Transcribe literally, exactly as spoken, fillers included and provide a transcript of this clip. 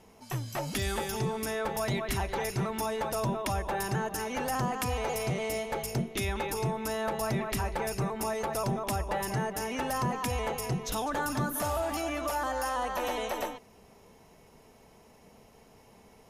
Tempo में बैठा के घुमई तो पटना जिला के, टेम्पू में बैठा के घुमई तो पटना जिला के, छौड़ा मसौरी वाला के।